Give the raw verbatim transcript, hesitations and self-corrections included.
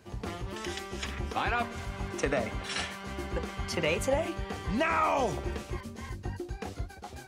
Line up. Today. Today, today? Now!